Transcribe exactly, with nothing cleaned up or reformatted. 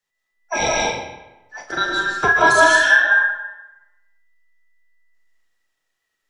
Apa sih?